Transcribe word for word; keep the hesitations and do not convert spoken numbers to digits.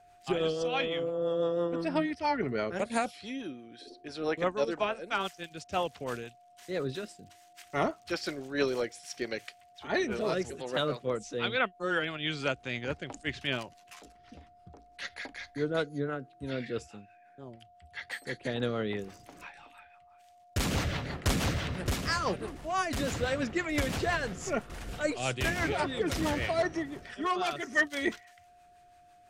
I saw you. What the hell are you talking about? I'm what confused. Is there like Whoever another was by button? the fountain just teleported. Yeah, it was Justin. Huh? Justin really likes this gimmick. I didn't really like the teleport thing. I'm gonna murder anyone who uses that thing. That thing freaks me out. You're not. You're not. You're not Justin. No. Okay, I know where he is. Ow! Why, Justin? I was giving you a chance. I oh, stared at you. You were, you were looking for me.